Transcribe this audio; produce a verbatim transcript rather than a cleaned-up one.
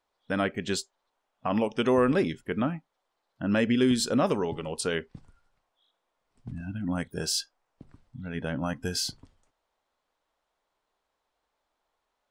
then I could just unlock the door and leave, couldn't I? And maybe lose another organ or two. Yeah, I don't like this. I really don't like this.